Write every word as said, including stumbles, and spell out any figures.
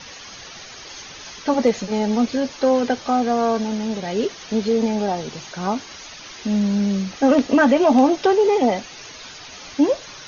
そうですね。もうずっと、だから何年ぐらい ?にじゅう 年ぐらいですか？うーん。まあでも本当にね、ん